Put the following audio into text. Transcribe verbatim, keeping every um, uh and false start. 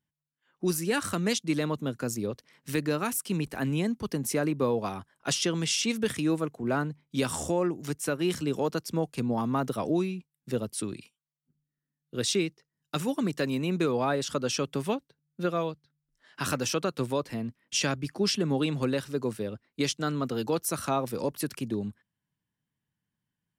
הוא זיהה חמש דילמות מרכזיות, וגרס כי מתעניין פוטנציאלי בהוראה, אשר משיב בחיוב על כולן, יכול וצריך לראות עצמו כמועמד ראוי ורצוי. ראשית, עבור המתעניינים בהוראה יש חדשות טובות ורעות. החדשות הטובות הן שהביקוש למורים הולך וגובר, ישנן מדרגות שכר ואופציות קידום,